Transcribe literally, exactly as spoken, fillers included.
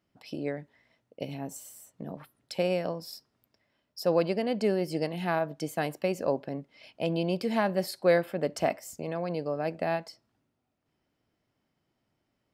up here. It has no tails. So what you're going to do is you're going to have Design Space open, and you need to have the square for the text. You know, when you go like that,